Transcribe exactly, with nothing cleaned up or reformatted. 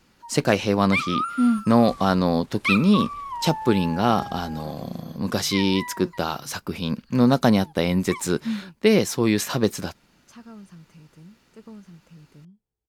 世界平和の日の、うん、あの時にチャップリンがあの昔作った作品の中にあった演説でそういう差別だった